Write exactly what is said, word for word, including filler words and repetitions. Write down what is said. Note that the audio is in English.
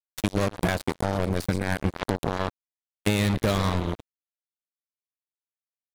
he loved basketball and this and that and football. And um,